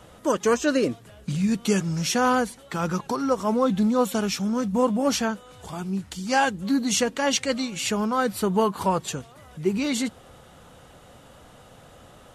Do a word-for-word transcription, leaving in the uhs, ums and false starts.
با چه شدین؟ یه تک نشست که اگه کل غمای دنیا سر شانایت بار باشه خواهمی که یک دود شکش کدی شانایت سباک خواد شد دیگه